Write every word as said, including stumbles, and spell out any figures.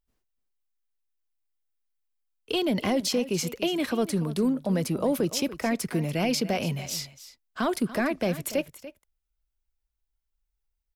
In- en uitcheck is het enige wat u moet doen om met uw O V-chipkaart te kunnen reizen bij N S. Houd uw kaart bij vertrek